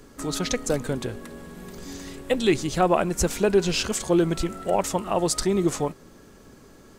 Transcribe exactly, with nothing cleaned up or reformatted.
wo es versteckt sein könnte. Endlich! Ich habe eine zerfledderte Schriftrolle mit dem Ort von Avos Träne gefunden.